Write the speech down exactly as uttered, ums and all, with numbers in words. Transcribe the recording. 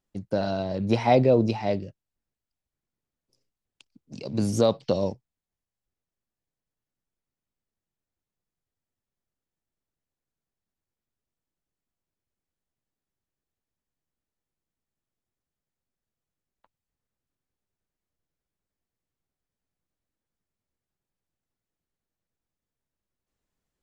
انت دي حاجة ودي حاجة. بالظبط اه.